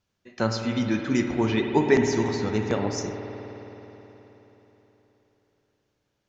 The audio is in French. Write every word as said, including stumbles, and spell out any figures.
C'est un suivi de tous les projets open source référencés.